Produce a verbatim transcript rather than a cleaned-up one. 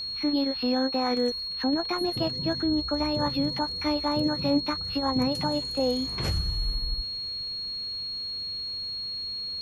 すぎる仕様である。そのため結局ニコライは重特化以外の選択肢はないと言っていい。